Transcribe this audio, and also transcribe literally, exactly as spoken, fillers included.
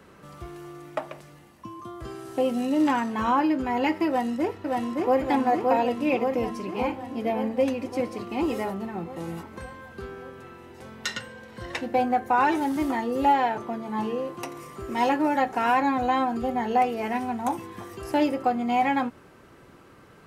இப்போ இது வந்து நான் நாலு மிளகு வந்து வந்து ஒரு டம்ளர் பாலுக்கு எடுத்து வச்சுருக்கேன். இதை வந்து இடித்து வச்சுருக்கேன். இதை வந்து நம்ம போடலாம். இப்போ இந்த பால் வந்து நல்லா கொஞ்சம் நல் மிளகோட காரம்லாம் வந்து நல்லா இறங்கணும். ஸோ இது கொஞ்சம் நேரம் நம்ம